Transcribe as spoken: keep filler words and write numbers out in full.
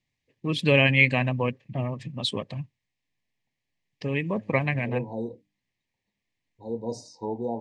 उस दौरान ये गाना बहुत फेमस हुआ था। तो ये बहुत पुराना गाना चलो है। भाई, भाई बस हो गया।